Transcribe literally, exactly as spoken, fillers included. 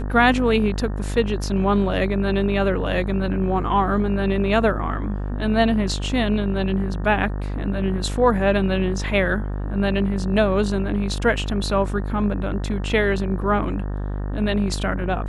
Gradually, he took the fidgets in one leg, and then in the other leg, and then in one arm, and then in the other arm, and then in his chin, and then in his back, and then in his forehead, and then in his hair, and then in his nose, and then he stretched himself recumbent on two chairs and groaned, and then he started up.